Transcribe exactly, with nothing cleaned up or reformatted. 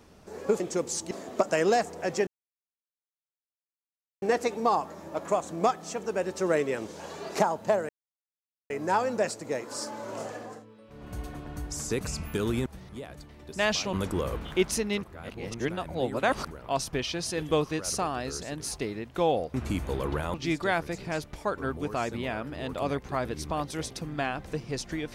into obscure, but they left a genetic mark across much of the Mediterranean. Cal Perry now investigates. Six billion yet national on the globe. It's an in auspicious in both its size and stated goal. People around Geographic has partnered with I B M and other private sponsors to map the history of